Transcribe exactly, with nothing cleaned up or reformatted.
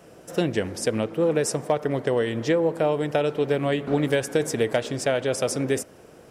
Strângem semnăturile, sunt foarte multe O N G-uri care au venit alături de noi, universitățile, ca și în seara aceasta, sunt deschise.